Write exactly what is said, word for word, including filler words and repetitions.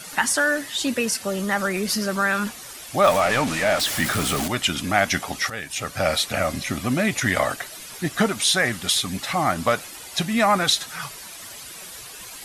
Professor, she basically never uses a broom. Well, I only ask because a witch's magical traits are passed down through the matriarch. It could have saved us some time, but to be honest,